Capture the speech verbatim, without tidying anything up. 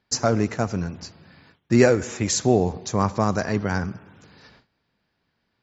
holy covenant, the oath he swore to our father Abraham.